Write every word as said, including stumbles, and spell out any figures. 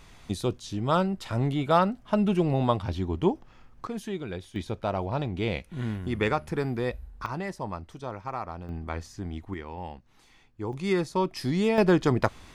있었지만 장기간 한두 종목만 가지고도 큰 수익을 낼 수 있었다라고 하는 게 이 음. 메가트렌드 안에서만 투자를 하라라는 말씀이고요. 여기에서 주의해야 될 점이 딱